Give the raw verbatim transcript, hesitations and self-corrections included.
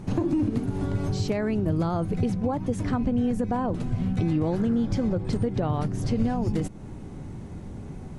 Sharing the love is what this company is about, and you only need to look to the dogs to know this.